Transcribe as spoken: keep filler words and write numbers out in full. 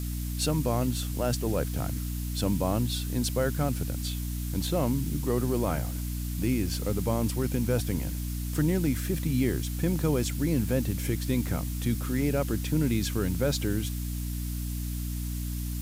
Some bonds last a lifetime. Some bonds inspire confidence. And some you grow to rely on. These are the bonds worth investing in. For nearly fifty years, PIMCO has reinvented fixed income to create opportunities for investors